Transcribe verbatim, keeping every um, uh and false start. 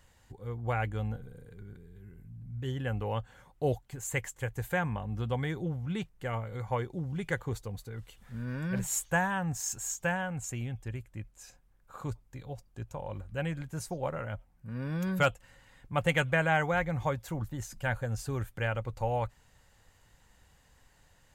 Wagon-bilen då och sex trettiofem. De är ju olika, har ju olika custom-stuk. Mm. Eller Stance, Stance är ju inte riktigt sjuttio-åttiotal. Den är lite svårare. Mm. För att man tänker att Bel Air Wagon har ju troligtvis kanske en surfbräda på tak.